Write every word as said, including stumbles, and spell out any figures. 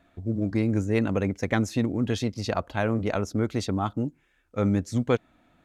homogen gesehen, aber da gibt es ja ganz viele unterschiedliche Abteilungen, die alles Mögliche machen, äh, mit super